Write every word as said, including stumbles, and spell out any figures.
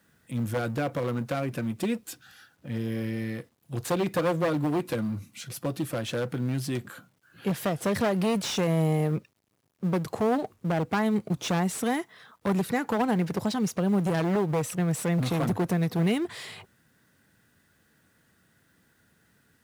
עם ועדה פרלמנטרית אמיתית, רוצה להתערב באלגוריתם של ספוטיפיי, של אפל מיוזיק. יפה, צריך להגיד שבדקו ב-אלפיים תשע עשרה, עוד לפני הקורונה, אני בטוחה שהמספרים עוד יעלו ב-עשרים עשרים, נכון. כשבדקו את הנתונים,